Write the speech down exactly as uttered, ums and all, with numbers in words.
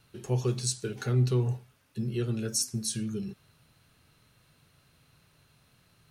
Epoche des Belcanto in ihren letzten Zügen.